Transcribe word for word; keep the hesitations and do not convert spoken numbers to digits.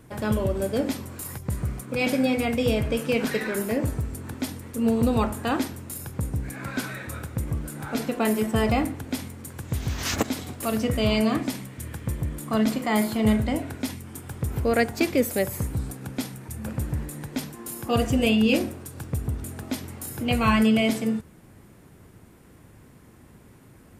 ആക്കാൻ പോകുന്നത്. ഇതിനായിട്ട് ഞാൻ രണ്ട് ഏത്തക്ക എടുത്തിട്ടുണ്ട്, മൂന്ന് മുട്ട, കുറച്ച് പഞ്ചസാര, കുറച്ച് തേങ്ങ, കുറച്ച് കാഷ്യൂനട്ട്, കുറച്ച് കിസ്മിസ്, കുറച്ച് നെയ്യ്, പിന്നെ വാനില എസൻസ്.